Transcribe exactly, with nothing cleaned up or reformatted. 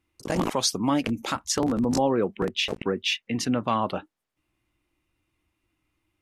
Then cross the Mike and Pat Tillman Memorial Bridge bridge into Nevada.